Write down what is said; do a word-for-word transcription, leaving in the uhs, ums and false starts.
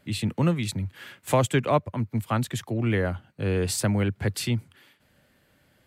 i sin undervisning for at støtte op om den franske skolelærer Samuel Paty.